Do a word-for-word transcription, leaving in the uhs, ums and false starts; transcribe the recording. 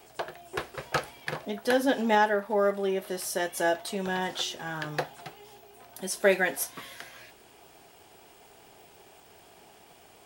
It doesn't matter horribly if this sets up too much. Um, this fragrance